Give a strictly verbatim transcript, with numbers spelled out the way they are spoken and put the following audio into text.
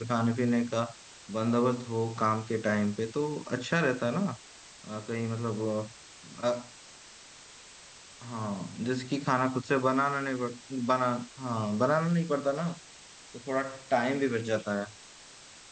खाने पीने का बंदोबस्त हो काम के टाइम पे तो अच्छा रहता है ना। अ, कहीं मतलब अ, अ, हाँ जैसे कि खाना खुद से बनाना नहीं पड़ बना हाँ बनाना नहीं पड़ता ना, तो थोड़ा टाइम भी बच जाता है।